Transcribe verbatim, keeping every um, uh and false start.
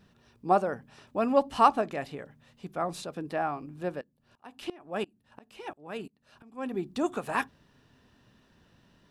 Mother, when will Papa get here? He bounced up and down, vivid. I can't wait. I can't wait. I'm going to be Duke of Ac-